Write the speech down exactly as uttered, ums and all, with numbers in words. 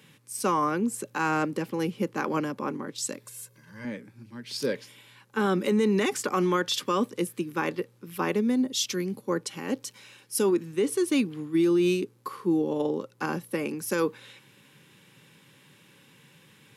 songs. Um, definitely hit that one up on March sixth. All right, March sixth. Um, and then next on March twelfth is the Vit- Vitamin String Quartet. So this is a really cool uh, thing. So